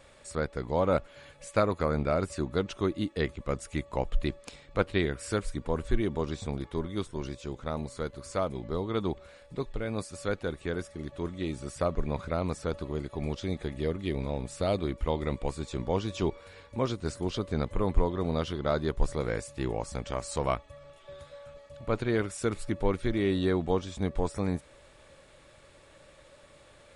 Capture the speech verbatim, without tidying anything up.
Sveta Gora, starokalendarci u Grčkoj i egipatski kopti. Patrijarh srpski Porfirije božićnu liturgiju služit će u hramu Svetog Save u Beogradu, dok prenos svete arhijerejske liturgije iz sabornog hrama Svetog velikomučenika Georgija u Novom Sadu i program posvećen Božiću možete slušati na prvom programu našeg radija posle vesti u osam časova. Patrijarh srpski Porfirije je u božićnoj poslanici